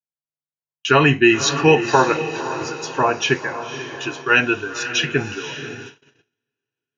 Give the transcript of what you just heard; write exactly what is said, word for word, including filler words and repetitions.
Jollibee's core product is its fried chicken, which is branded as Chickenjoy.